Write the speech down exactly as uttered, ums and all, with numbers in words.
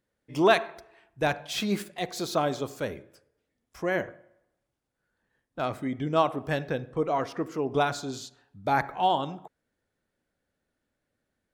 neglect that chief exercise of faith, prayer. Now, if we do not repent and put our scriptural glasses back on,